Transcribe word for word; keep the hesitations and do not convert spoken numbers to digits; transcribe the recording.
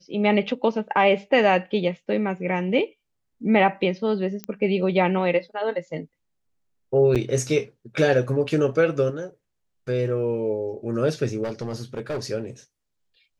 y me han hecho cosas a esta edad que ya estoy más grande, me la pienso dos veces porque digo, ya no eres un adolescente. Uy, es que, claro, como que uno perdona, pero uno después igual toma sus precauciones.